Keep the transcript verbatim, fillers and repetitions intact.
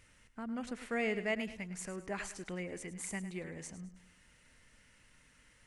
I'm not afraid of anything so dastardly as incendiarism.